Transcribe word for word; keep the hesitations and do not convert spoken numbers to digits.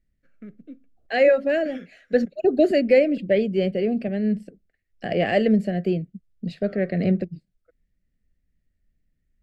ايوه فعلا. بس بيقولوا الجزء الجاي مش بعيد، يعني تقريبا كمان س... يعني اقل من سنتين. مش فاكره كان امتى.